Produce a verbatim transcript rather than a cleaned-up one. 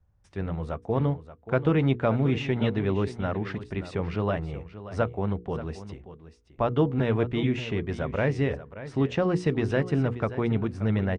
закону, который никому еще не довелось нарушить при всем желании, закону подлости. Подобное вопиющее безобразие случалось обязательно в какой-нибудь знаменательный